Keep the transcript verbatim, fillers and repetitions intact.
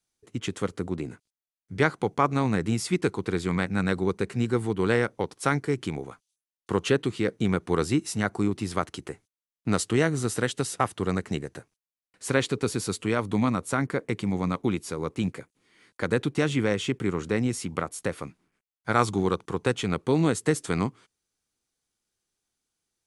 и четвърта година. Бях попаднал на един свитък от резюме на неговата книга «Водолея» от Цанка Екимова. Прочетох я и ме порази с някои от извадките. Настоях за среща с автора на книгата. Срещата се състоя в дома на Цанка Екимова на улица Латинка, където тя живееше при рождения си брат Стефан. Разговорът протече напълно естествено